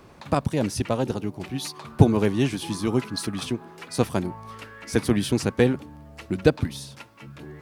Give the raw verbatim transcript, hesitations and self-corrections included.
pas prêt à me séparer de Radio Campus. Pour me réveiller, je suis heureux qu'une solution s'offre à nous. Cette solution s'appelle le D A B plus.